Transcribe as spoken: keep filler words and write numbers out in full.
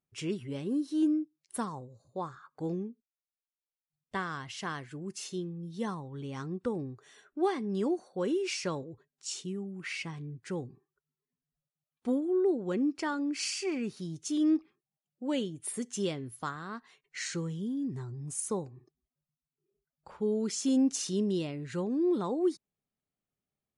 执元阴造化功。大厦如倾耀梁栋，万牛回首秋山重。不录文章事已经，为此减罚谁能颂？苦心岂免荣蝼